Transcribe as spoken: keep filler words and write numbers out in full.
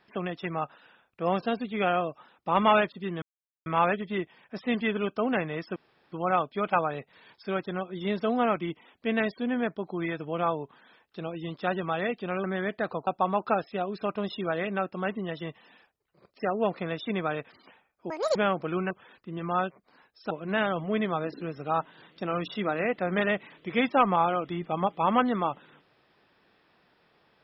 ဆုံတဲ့အချိန်မှာဒေါ်အောင်ဆန်းစုကြည်ကတော့ဘာမှပဲဖြစ်ဖြစ်မြန်မာပဲဖြစ်ဖြစ်အဆင်ပြေသလိုသုံးနိုင်တယ်ဆိုသဘောထားကိုပြောထားပါတယ်ဆိုတော့ကျွန်တော်အရင်ဆုံးကတော့ဒီပင်နိုင်ဆွေးနွေးမဲ့ပုံကိုယ်ရဲ့သဘောထားကိုကျွန်တော်အရင်ကြားကြပါတယ်ကျွန်တော်လည်းပဲတက်ခေါ်ပါမောက္ခဆရာဦးစောထွန်းရှိပါတယ်နောက်သမိုင်းပညာရှင်ဆရာဦးအောင်ခင်လည်းရှိနေပါတယ်ဟိုဘယ်လိုဒီမြန်မာဆိုအနံ့တော့မွေးနေမှာပဲဆိုတဲ့စကားကျွန်တော်တို့ရှိပါတယ်ဒါပေမဲ့လည်းဒီကိစ္စမှာတော့ဒီဘာမှဘာမှမြန်မာ